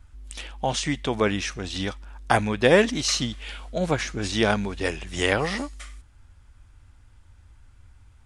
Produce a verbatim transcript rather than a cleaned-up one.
Ensuite, on va aller choisir un modèle. Ici, on va choisir un modèle vierge.